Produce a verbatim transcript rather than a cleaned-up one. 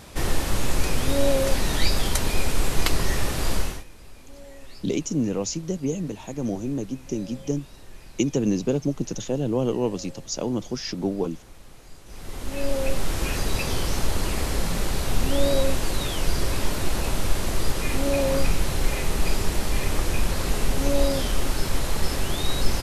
لقيت ان الرصيد ده بيعمل حاجه مهمه جدا جدا. انت بالنسبه لك ممكن تتخيلها الوهله الاولى بسيطه، بس اول ما تخش جوه ال...